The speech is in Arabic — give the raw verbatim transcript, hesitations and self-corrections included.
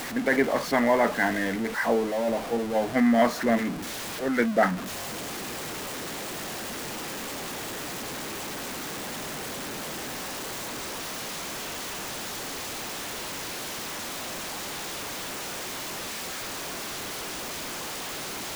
بتجد اصلا ولا يعني ليك حول ولا قوه، وهم اصلا قله دعم.